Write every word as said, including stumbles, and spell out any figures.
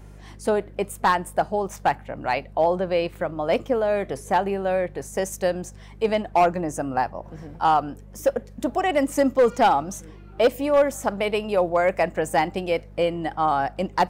So it, it spans the whole spectrum, right? All the way from molecular to cellular to systems, even organism level. Mm-hmm. um, so t- to put it in simple terms, if you're submitting your work and presenting it in, uh, in at